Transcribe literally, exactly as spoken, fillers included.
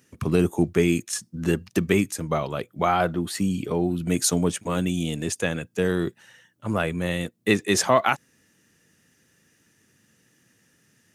political debates, the debates about like why do C E Os make so much money and this, that, and the third. I'm like, man, it, it's hard. I